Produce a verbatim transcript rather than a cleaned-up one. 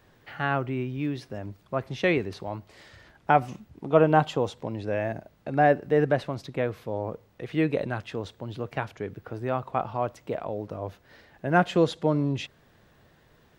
How do you use them? Well, I can show you this one. I've got a natural sponge there, and they're, they're the best ones to go for. If you do get a natural sponge, look after it, because they are quite hard to get hold of. A natural sponge